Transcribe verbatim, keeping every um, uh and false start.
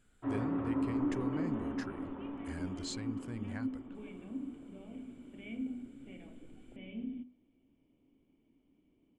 Then they came to a mango tree, and the same thing happened.